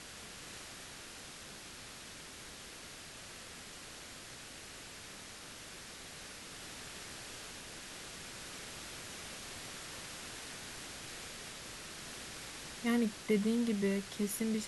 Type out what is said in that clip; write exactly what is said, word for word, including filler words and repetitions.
Yani dediğin gibi kesin bir